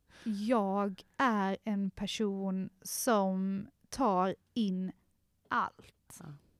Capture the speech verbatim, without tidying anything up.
Jag är en person som tar in allt. Ja.